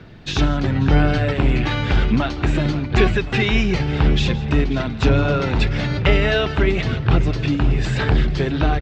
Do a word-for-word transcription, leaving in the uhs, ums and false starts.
Shining bright, my authenticity. She did not judge every puzzle piece. Felt like